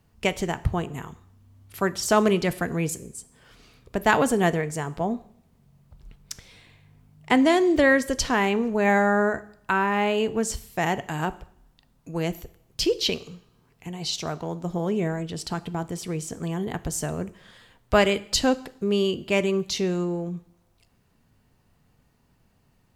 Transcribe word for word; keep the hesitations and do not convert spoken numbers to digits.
get to that point now for so many different reasons. But that was another example. And then there's the time where I was fed up with teaching, and I struggled the whole year. I just talked about this recently on an episode, but it took me getting to